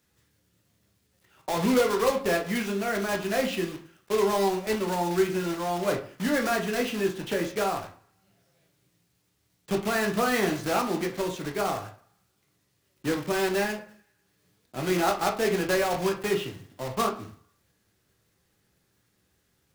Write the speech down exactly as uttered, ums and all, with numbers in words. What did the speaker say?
Or whoever wrote that using their imagination for the wrong, in the wrong reason, in the wrong way. Your imagination is to chase God. To plan plans that I'm going to get closer to God. You ever planned that? I mean, I, I've taken a day off and went fishing or hunting.